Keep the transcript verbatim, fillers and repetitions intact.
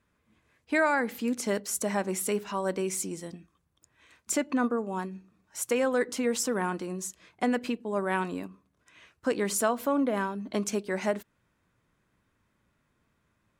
Here are a few tips to have a safe holiday season. Tip number one, stay alert to your surroundings and the people around you. Put your cell phone down and take your headphones